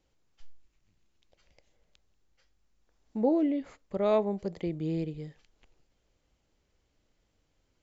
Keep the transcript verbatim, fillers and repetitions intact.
боли в правом подреберье